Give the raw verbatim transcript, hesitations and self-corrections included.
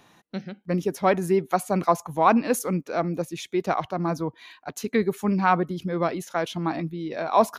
Mhm. Wenn ich jetzt heute sehe, was dann draus geworden ist und ähm, dass ich später auch da mal so Artikel gefunden habe, die ich mir über Israel schon mal irgendwie äh, ausgedacht